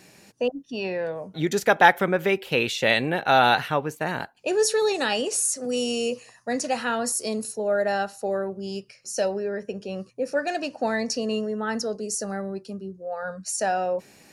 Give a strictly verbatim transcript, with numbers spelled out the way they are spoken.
Thank you. You just got back from a vacation. Uh, how was that? It was really nice. We rented a house in Florida for a week. So we were thinking, if we're going to be quarantining, we might as well be somewhere where we can be warm. So